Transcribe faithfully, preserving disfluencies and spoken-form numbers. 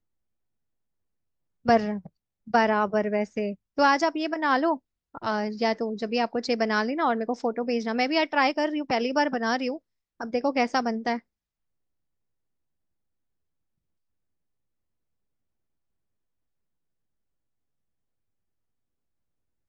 बर बराबर वैसे। तो आज आप ये बना लो। आ, या तो जब भी आपको चाहिए बना लेना और मेरे को फोटो भेजना, मैं भी यार ट्राई कर रही हूँ, पहली बार बना रही हूँ। अब देखो कैसा बनता है।